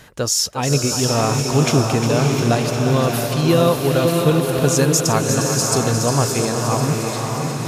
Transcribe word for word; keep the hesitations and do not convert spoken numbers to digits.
dass einige ihrer Grundschulkinder vielleicht nur vier oder fünf Präsenztage noch bis zu den Sommerferien haben